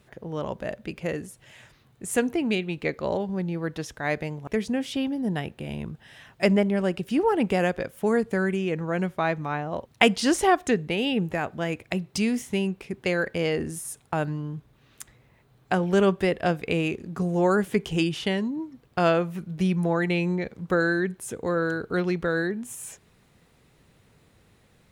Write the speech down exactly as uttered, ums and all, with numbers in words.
a little bit, because something made me giggle when you were describing, like, there's no shame in the night game. And then you're like, if you want to get up at four thirty and run a five mile, I just have to name that, like, I do think there is um, a little bit of a glorification of the morning birds or early birds.